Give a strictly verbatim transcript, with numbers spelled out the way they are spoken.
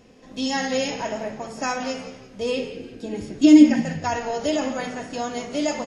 Díganle a los responsables de quienes se tienen que hacer cargo de las urbanizaciones, de la